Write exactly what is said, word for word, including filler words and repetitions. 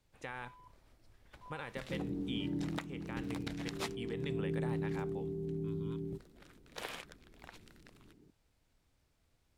จะมันอาจจะเป็นอีกเหตุการณ์หนึ่งเป็นอีกอีเวนต์หนึ่งเลยก็ได้นะครับผม